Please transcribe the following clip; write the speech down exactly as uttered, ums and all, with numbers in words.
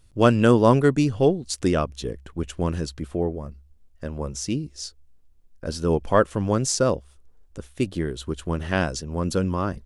One no longer beholds the object which one has before one, and one sees, as though apart from oneself, the figures which one has in one's own mind.